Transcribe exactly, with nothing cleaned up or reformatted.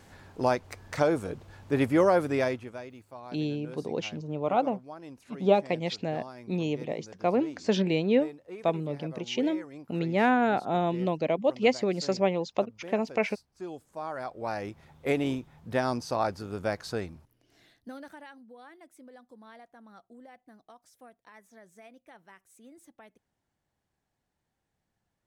И буду очень за него рада. Я, конечно, не являюсь таковым, к сожалению, по многим причинам. У меня а, много работ. Я сегодня созванивалась с подружкой, она спрашивает, Noong nakaraang buwan, nagsimulang kumalat ang mga ulat ng Oxford AstraZeneca vaccine sa particular